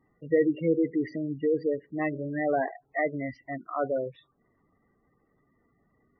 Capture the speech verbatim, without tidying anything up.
dedicated to Saint Joseph, Magdalena, Agnes, and others.